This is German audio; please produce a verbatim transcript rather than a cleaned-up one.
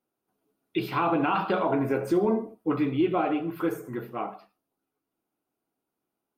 Ich habe nach der Organisation und den jeweiligen Fristen gefragt.